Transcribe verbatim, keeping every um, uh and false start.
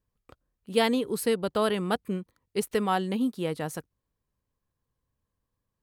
یعنی اسے بطور متن استعمال نہیں کیا جاسکتا